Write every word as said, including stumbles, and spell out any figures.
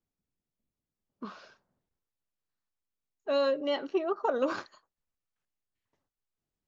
เออเนี่ยพี่ก็ขนลุก